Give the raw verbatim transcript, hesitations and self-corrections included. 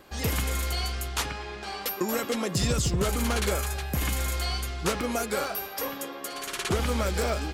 Rapping my Jesus, rapping my God, rapping my God, rapping my God.